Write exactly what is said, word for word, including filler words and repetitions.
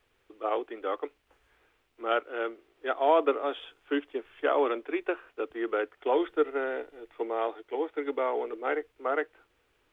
gebouwd in Dokkum. Maar um, ja, ouder als vijftien vierentwintig, dat hier bij het klooster, uh, het voormalige kloostergebouw aan de markt, markt